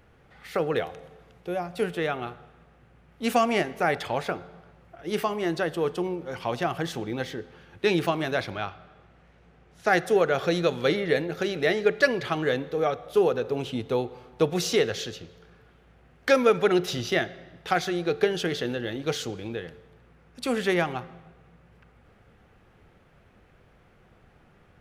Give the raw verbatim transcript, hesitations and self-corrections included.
受不了，对啊，就是这样啊。一方面在朝圣，一方面在做中好像很属灵的事，另一方面在什么呀？在做着和一个为人和连一个正常人都要做的东西都都不屑的事情，根本不能体现他是一个跟随神的人，一个属灵的人，就是这样啊。